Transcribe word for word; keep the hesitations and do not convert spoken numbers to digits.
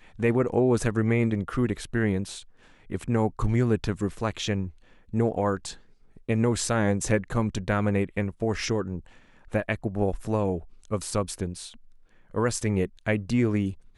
they would always have remained in crude experience if no cumulative reflection, no art, and no science had come to dominate and foreshorten that equable flow of substance, arresting it, ideally,